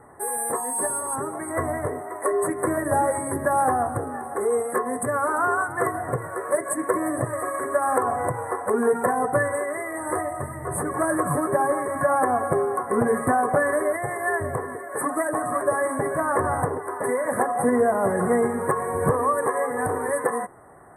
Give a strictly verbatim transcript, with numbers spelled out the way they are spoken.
उल्टा बड़े शुगल खुदाई दा उल्टा बड़े शुगल खुदाई दा के हथियार